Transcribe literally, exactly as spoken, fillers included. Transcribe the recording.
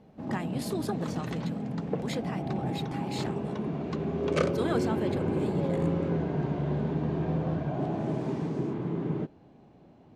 敢于诉讼的消费者不是太多，而是太少了。总有消费者不愿意忍。